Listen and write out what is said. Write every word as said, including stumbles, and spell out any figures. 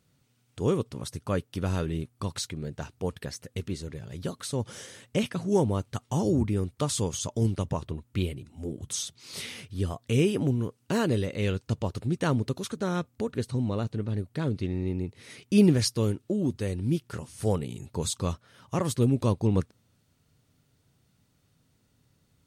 Toivottavasti kaikki vähän yli kaksikymmentä podcast-episodia jaksoa ehkä huomaa, että audion tasossa on tapahtunut pieni muutos. Ja ei, mun äänelle ei ole tapahtunut mitään, mutta koska tämä podcast-homma on lähtenyt vähän niin kuin käyntiin, niin, niin investoin uuteen mikrofoniin, koska arvostelujen mukaan kulmat